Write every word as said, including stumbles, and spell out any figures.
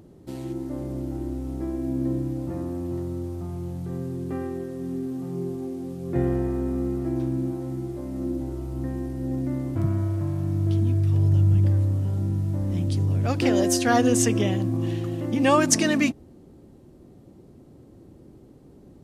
Okay, let's try this again. You know it's going to be